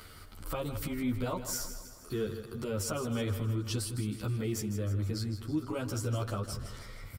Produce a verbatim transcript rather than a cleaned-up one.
Fighting Fury belts, uh, the Silent Megaphone would just be amazing there, because it would grant us the knockouts.